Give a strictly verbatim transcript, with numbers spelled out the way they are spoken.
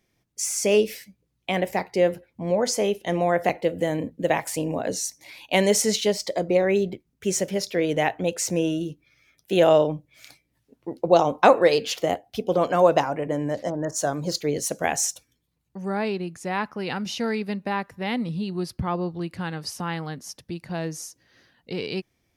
safe and effective, more safe and more effective than the vaccine was. And this is just a buried piece of history that makes me feel, well, outraged that people don't know about it and, the, and this um, history is suppressed. Right, exactly. I'm sure even back then he was probably kind of silenced because it, it